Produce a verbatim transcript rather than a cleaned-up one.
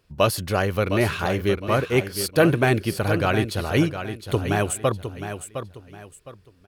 bus driver نے high وے پر ایک stunt مین کی طرح گاڑی چلائی تو میں اس پر